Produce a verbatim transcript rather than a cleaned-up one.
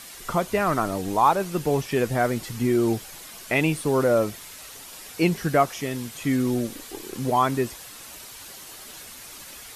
cut down on a lot of the bullshit of having to do any sort of introduction to Wanda's